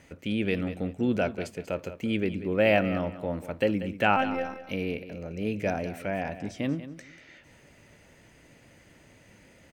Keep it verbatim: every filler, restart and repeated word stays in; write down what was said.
non concluda queste trattative di governo con Fratelli d'Italia e la Lega e i Freiheitlichen,